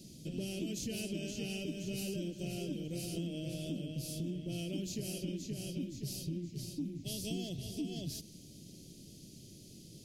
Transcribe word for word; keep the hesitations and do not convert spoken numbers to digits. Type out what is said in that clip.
برا شب اول قمران برا شب آقا